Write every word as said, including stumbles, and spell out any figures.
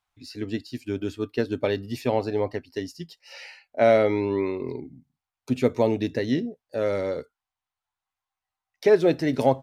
C'est l'objectif de de ce podcast, de parler des différents éléments capitalistiques, hem, que tu vas pouvoir nous détailler. Heu quels ont été les grands